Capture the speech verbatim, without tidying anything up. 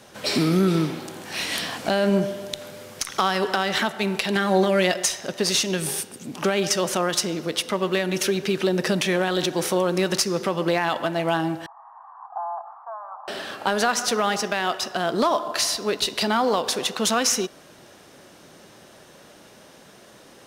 Mm. Um, I, I have been Canal Laureate, a position of great authority, which probably only three people in the country are eligible for, and the other two were probably out when they rang. I was asked to write about uh, locks, which, canal locks, which of course I see